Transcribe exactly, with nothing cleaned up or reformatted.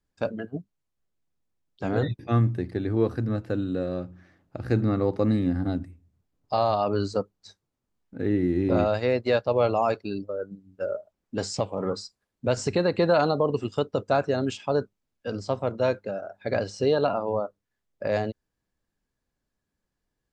منها. تمام. اي فهمتك، اللي هو خدمة ال- الخدمة الوطنية هذه. اه بالظبط. اي اي. فهي دي يعتبر العائق لل- لل- للسفر. بس بس كده كده انا برضو في الخطه بتاعتي انا مش حاطط السفر ده كحاجه اساسيه، لا هو يعني